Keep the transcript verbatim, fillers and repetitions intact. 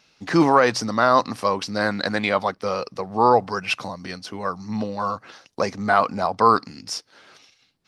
Vancouverites and the mountain folks, and then and then you have like the the rural British Columbians who are more like mountain Albertans.